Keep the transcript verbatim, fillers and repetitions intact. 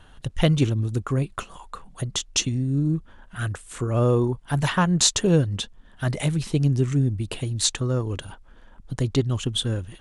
The pendulum of the great clock went to and fro, and the hands turned, and everything in the room became still older, but they did not observe it.